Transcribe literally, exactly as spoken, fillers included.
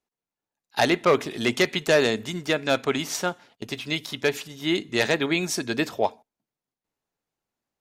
À l'époque, les Capitals d'Indianapolis étaient une équipe affiliée des Red Wings de Détroit.